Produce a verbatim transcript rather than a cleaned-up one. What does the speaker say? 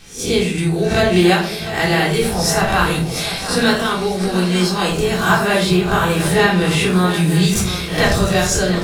Siège du groupe Alvéa à la Défense à Paris. Ce matin, Bourg-Bourg-Liaison a été ravagé par les flammes chemin du Vlite. Quatre personnes